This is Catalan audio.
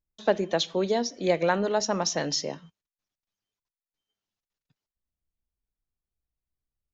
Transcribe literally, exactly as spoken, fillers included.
petites fulles hi ha glàndules amb essència.